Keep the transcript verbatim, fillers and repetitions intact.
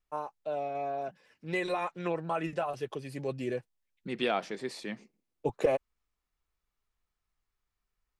uh, nella normalità, se così si può dire. Mi piace, sì sì. Ok.